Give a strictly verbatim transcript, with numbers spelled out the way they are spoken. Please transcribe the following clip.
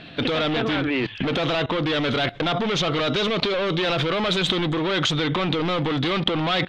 Ε, τώρα με, τη, με τα δρακόντια μέτρα. Να πούμε στους ακροατές μας ότι, ότι αναφερόμαστε στον Υπουργό Εξωτερικών των ΗΠΑ, τον Μάικ